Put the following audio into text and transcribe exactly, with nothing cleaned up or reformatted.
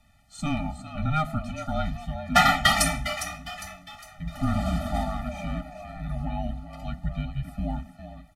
So, in an effort to try and keep this incredibly far out of shape in a weld like we did before,